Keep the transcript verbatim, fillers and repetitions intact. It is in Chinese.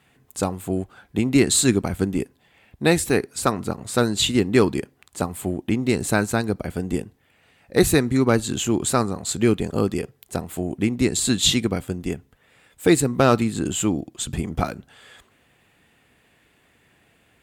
涨幅 零点四个百分点。Nasdaq 上涨 三十七点六点，涨幅 零点三三个百分点。S and P 五百 指数上涨 十六点二点，涨幅 零点四七个百分点。费城半导体指数是平盘。